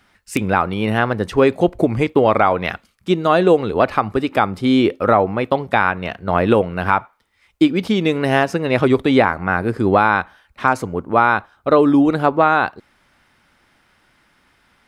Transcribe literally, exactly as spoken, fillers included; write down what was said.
สิ่งเหล่านี้นะฮะมันจะช่วยควบคุมให้ตัวเราเนี่ยกินน้อยลงหรือว่าทำพฤติกรรมที่เราไม่ต้องการเนี่ยน้อยลงนะครับอีกวิธีนึงนะฮะซึ่งอันนี้เขายกตัวอย่างมาก็คือว่าถ้าสมมุติว่าเรารู้นะครับว่า